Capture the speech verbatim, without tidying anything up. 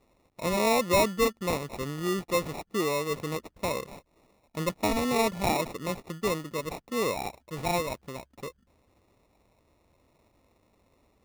An old red brick mansion used as a school was in its place, and a fine old house it must have been to go to school, as I recollect it.